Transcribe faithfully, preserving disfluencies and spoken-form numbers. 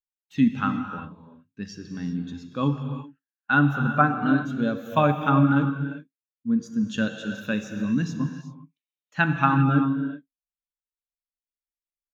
two pound coin. This is mainly just gold. And for the banknotes, we have five pound note. Winston Churchill's face is on this one. ten pound note.